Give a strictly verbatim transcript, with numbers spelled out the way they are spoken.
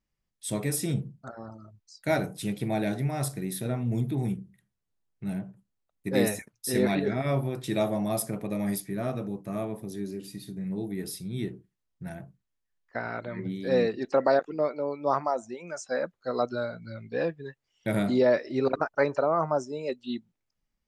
Só que assim, Ah, cara, tinha que malhar de máscara, isso era muito ruim, né? E daí você é, você eu, eu- malhava, tirava a máscara para dar uma respirada, botava, fazia o exercício de novo e assim ia, né? caramba. Aí, É, eu trabalhava no, no, no armazém nessa época, lá da, da Ambev, né? E, aham, é, e lá para entrar no armazém é de